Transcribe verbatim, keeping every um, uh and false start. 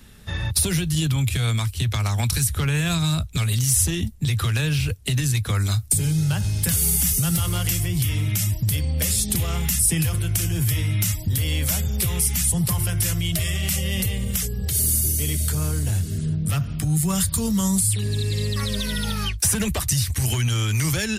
Ce jeudi est donc marqué par la rentrée scolaire dans les lycées, les collèges et les écoles. Ce matin, maman m'a réveillé, dépêche-toi, c'est l'heure de te lever. Les vacances sont enfin terminées et l'école va pouvoir commencer. C'est donc parti pour une nouvelle